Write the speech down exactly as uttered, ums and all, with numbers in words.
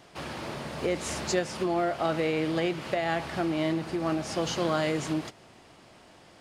It's just more of a laid back, come in if you want to socialize and